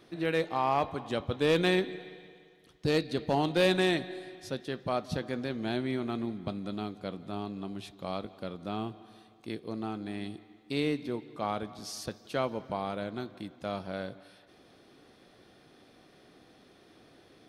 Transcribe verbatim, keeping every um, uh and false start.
ਜਿਹੜੇ ਆਪ ਜਪਦੇ ਨੇ ਤੇ ਜਪਾਉਂਦੇ ਨੇ ਸੱਚੇ ਪਾਤਸ਼ਾਹ ਕਹਿੰਦੇ ਮੈਂ ਵੀ ਉਹਨਾਂ ਨੂੰ ਵੰਦਨਾ ਕਰਦਾ, ਨਮਸਕਾਰ ਕਰਦਾ ਕਿ ਉਹਨਾਂ ਨੇ ਇਹ ਜੋ ਕਾਰਜ ਸੱਚਾ ਵਪਾਰ ਹੈ ਨਾ ਕੀਤਾ ਹੈ।